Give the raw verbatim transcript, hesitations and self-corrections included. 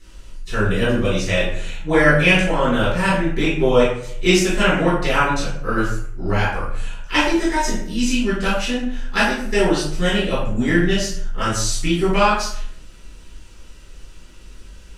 turned everybody's head, where Antoine uh, Patton, Big Boy, is the kind of more down-to-earth rapper. I think that that's an easy reduction. I think that there was plenty of weirdness on Speakerboxxx.